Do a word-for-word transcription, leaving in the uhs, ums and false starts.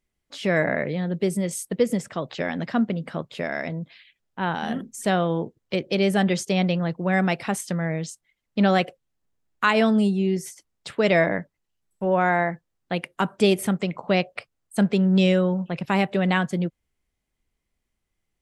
culture, you know, the business, the business culture and the company culture. And uh, mm-hmm. so it, it is understanding like, where are my customers? You know, like I only used Twitter for like update something quick, something new. Like if I have to announce a new